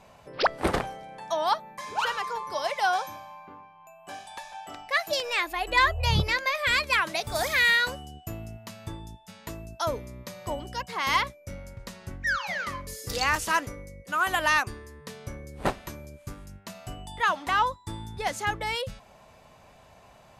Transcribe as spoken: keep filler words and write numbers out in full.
Ủa, sao mày không cưỡi được? Có khi nào phải đốt đi nó mới hóa rồng để cưỡi không? Ừ, cũng có thể. Dạ xanh, nói là làm. Rồng đâu? Giờ sao đi?